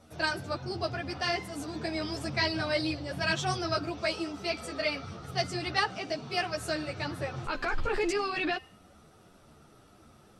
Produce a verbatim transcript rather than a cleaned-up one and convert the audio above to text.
Пространство клуба пропитается звуками музыкального ливня, зараженного группой Infected Rain. Кстати, у ребят это первый сольный концерт. А как проходило у ребят?